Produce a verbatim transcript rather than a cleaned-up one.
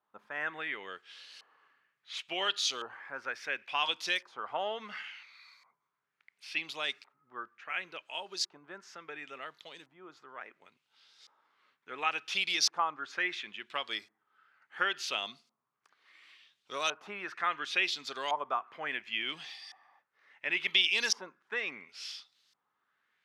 the family or sports or, as I said, politics or home. Seems like we're trying to always convince somebody that our point of view is the right one. There are a lot of tedious conversations. You've probably heard some. There are a lot of tedious conversations that are all about point of view. And it can be innocent things.